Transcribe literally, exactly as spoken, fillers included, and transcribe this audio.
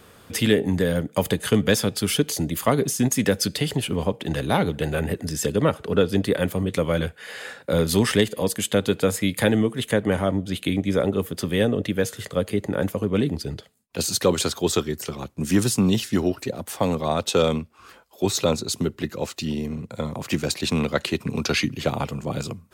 Ziele in der, auf der Krim besser zu schützen. Die Frage ist, sind sie dazu technisch überhaupt in der Lage? Denn dann hätten sie es ja gemacht. Oder sind die einfach mittlerweile äh, so schlecht ausgestattet, dass sie keine Möglichkeit mehr haben, sich gegen diese Angriffe zu wehren und die westlichen Raketen einfach überlegen sind? Das ist, glaube ich, das große Rätselraten. Wir wissen nicht, wie hoch die Abfangrate Russlands ist mit Blick auf die, äh, auf die westlichen Raketen unterschiedlicher Art und Weise.